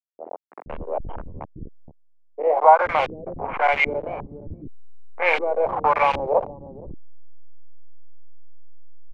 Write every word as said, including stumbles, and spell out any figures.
محور مذهب شریعت محور خرم آباد